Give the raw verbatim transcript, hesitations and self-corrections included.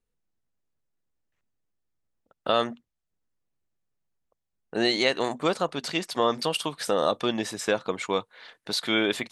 Euh, il y a- on peut être un peu triste, mais en même temps, je trouve que c'est un, un peu nécessaire comme choix. Parce que,